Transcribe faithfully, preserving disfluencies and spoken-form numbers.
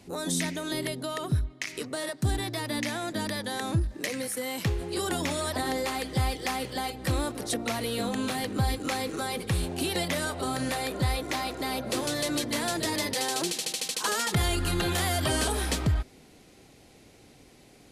One shot, don't let it go. You better put it da da down, da da down. Make me say, you the one I like, like, like, like. Come put your body on, might, might, might, might. Keep it up all night, night, night, night. Don't let me down, da da down. All night, give me mad love.